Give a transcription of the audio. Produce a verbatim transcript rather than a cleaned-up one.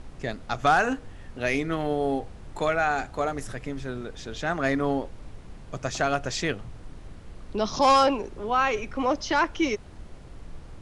כן, אבל ראינו כל, ה, כל המשחקים של, של שם, ראינו אותה שרה את השיר. נכון, וואי, היא כמו צ'אקי.